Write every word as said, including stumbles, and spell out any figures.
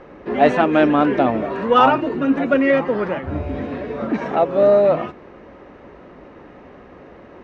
ऐसा मैं मानता हूँ। दोबारा मुख्यमंत्री बनेगा तो हो जाएगा। अब